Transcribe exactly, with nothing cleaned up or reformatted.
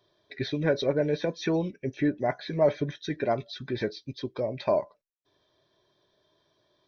Die Gesundheitsorganisation empfiehlt maximal fünfzig Gramm zugesetzten Zucker am Tag.